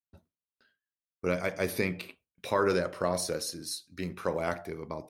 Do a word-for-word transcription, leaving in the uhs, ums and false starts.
but I, I think part of that process is being proactive about